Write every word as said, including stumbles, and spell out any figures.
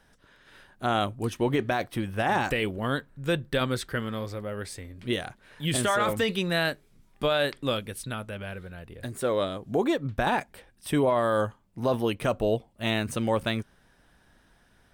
Uh, which we'll get back to that. They weren't the dumbest criminals I've ever seen. Yeah. You start so, off thinking that, but look, it's not that bad of an idea. And so uh, we'll get back to our lovely couple and some more things.